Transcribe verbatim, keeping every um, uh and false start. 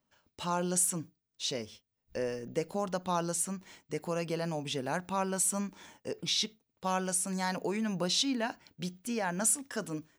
parlasın şey. E, dekor da parlasın, dekora gelen objeler parlasın, e, ışık parlasın. Yani oyunun başıyla bittiği yer, nasıl kadın